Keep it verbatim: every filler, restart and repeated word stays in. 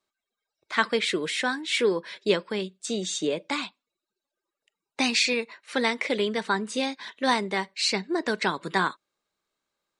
他会数双数，也会系鞋带。但是富兰克林的房间乱得什么都找不到。